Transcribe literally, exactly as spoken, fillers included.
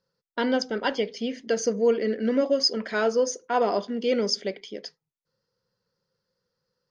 Anders beim Adjektiv, das sowohl in Numerus und Kasus, aber auch im Genus flektiert.